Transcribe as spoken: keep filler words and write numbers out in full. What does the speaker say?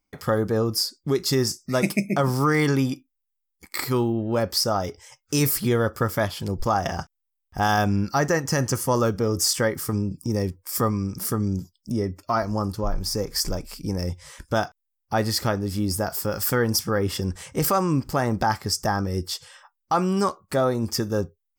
Pro Builds, which is like a really cool website if you're a professional player. Um, I don't tend to follow builds straight from, you know, from, from, you know, item one to item six, like, you know, but I just kind of use that for, for inspiration. If I'm playing Bacchus damage, I'm not going to the